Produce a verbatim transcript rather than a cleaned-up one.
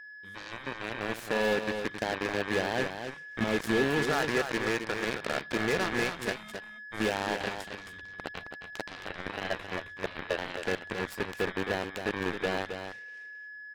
Essa de ficar ali na viagem, mas eu usaria primeiro também pra, primeiramente, a viagem. Você ter ligado, ter ligado.